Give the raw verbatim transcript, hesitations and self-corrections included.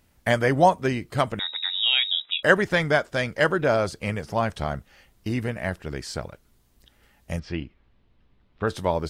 And they want the company, everything that thing ever does in its lifetime, even after they sell it. And see, first of all, this